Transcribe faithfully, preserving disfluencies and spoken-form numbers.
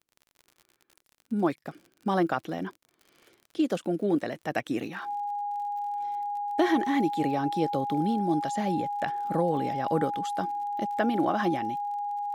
Moikka, mä olen Katleena. Kiitos kun kuuntelet tätä kirjaa. Tähän äänikirjaan kietoutuu niin monta säijettä, roolia ja odotusta, että minua vähän jännittää.